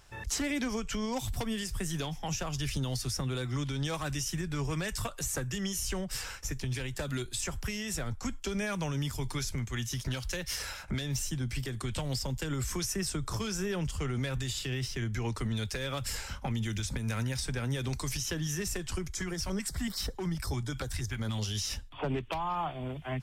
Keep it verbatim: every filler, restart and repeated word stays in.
Thierry de Vautour, premier vice-président en charge des finances au sein de l'agglo de Niort, a décidé de remettre sa démission. C'est une véritable surprise et un coup de tonnerre dans le microcosme politique niortais. Même si depuis quelque temps on sentait le fossé se creuser entre le maire déchiré et le bureau communautaire. En milieu de semaine dernière, ce dernier a donc officialisé cette rupture et s'en explique au micro de Patrice Bémanangi. Ça n'est pas un